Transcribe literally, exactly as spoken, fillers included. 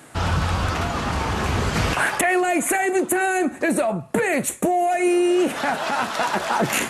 Daylight saving time is a bitch, boy!